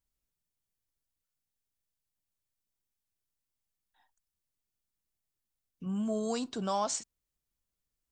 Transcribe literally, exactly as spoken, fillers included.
Muito, nossa.